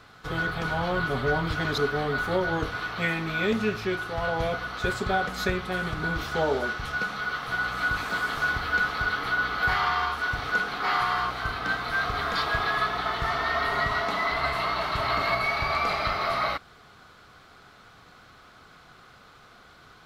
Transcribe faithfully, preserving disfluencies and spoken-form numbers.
going to come on, the horn is going to go going forward, and the engine should throttle up just about at the same time it moves forward.